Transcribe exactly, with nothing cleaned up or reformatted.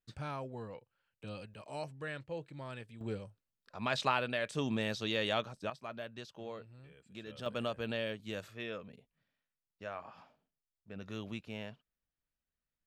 Power World, the the off-brand Pokemon, if you will. I might slide in there too, man. So yeah, y'all y'all slide that Discord, mm-hmm. yeah, get it sure, jumping man. up in there. Yeah, feel me, y'all. Been a good weekend.